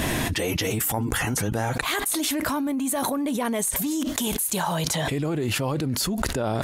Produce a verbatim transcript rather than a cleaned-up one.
J J vom Prenzlberg. Herzlich willkommen in dieser Runde, Jannis. Wie geht's dir heute? Hey Leute, ich war heute im Zug, da